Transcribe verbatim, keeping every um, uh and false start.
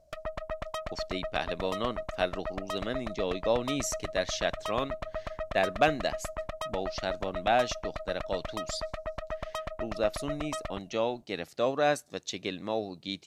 گفته ای پهلوانان فرخ روز من این جایگاه نیست که در شطران در بند است با شروان بشت دختر قاطوس. روز افسون نیز آنجا گرفتار است و چگل ماه و گیتی